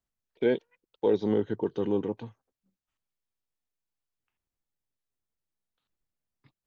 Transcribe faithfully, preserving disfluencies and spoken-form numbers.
Sí, por eso me dejé cortarlo el rato.